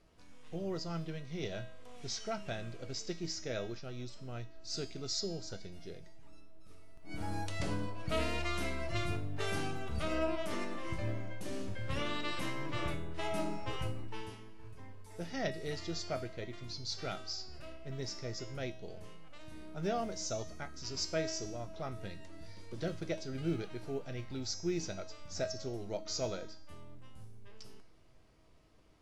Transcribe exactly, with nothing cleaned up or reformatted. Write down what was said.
Or, as I'm doing here, the scrap end of a sticky scale which I used for my circular saw setting jig. The head is just fabricated from some scraps, in this case of maple, and the arm itself acts as a spacer while clamping, but don't forget to remove it before any glue squeeze out sets it all rock solid.